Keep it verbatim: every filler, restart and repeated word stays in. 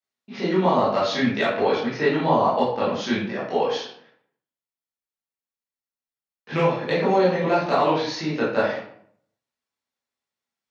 Miksi ei Jumala ottaa syntiä pois? Miksi ei Jumala ottanut syntiä pois? No, eikä voi niin lähteä aluksi siitä, että